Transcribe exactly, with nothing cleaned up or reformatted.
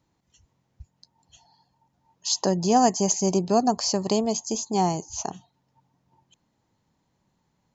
что делать если ребенок все время стесняется